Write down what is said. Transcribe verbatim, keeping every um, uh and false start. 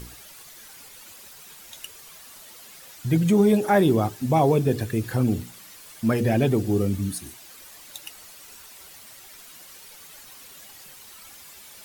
Duk jihohin Arewa ba wadda ta kai Kano, Mai Dala da Goron Dutse.